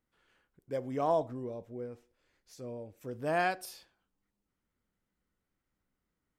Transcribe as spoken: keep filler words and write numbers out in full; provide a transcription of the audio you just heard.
that we all grew up with. So for that,